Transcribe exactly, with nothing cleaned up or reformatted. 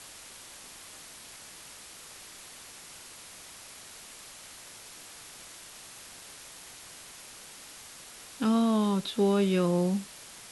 哦，桌游。